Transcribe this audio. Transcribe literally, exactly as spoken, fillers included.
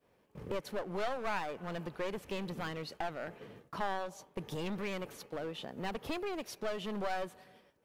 It's what Will Wright, one of the greatest game designers ever, calls the Cambrian explosion. Now, the Cambrian explosion was